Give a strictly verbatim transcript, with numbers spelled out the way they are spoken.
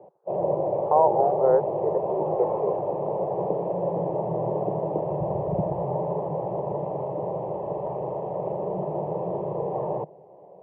How on earth did he get here?